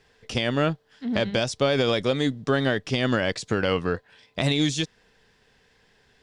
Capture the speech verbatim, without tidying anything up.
camera mm-hmm. at Best Buy. They're like, let me bring our camera expert over. And he was just